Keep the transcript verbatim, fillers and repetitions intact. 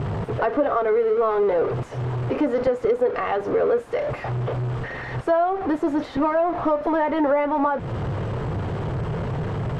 I put it on a really long note because it just isn't as realistic. So this is a tutorial. Hopefully I didn't ramble my